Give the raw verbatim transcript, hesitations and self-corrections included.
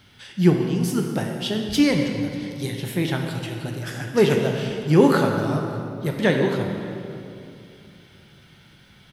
永宁寺本身建筑呢也是非常可圈可点的，为什么呢？有可能，也不叫有可能。